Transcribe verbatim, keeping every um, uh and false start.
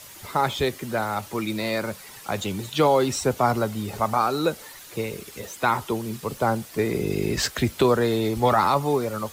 Pacek da Apollinaire a James Joyce, parla di Raval, che è stato un importante scrittore moravo, erano